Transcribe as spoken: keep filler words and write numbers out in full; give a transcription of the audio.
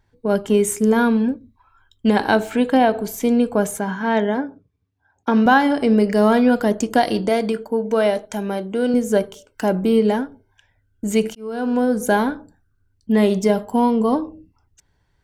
wa Kiislamu na Afrika ya Kusini kwa Sahara, ambayo imegawanywa katika idadi kubwa ya tamaduni za kikabila zikiwemo za Niger-Congo,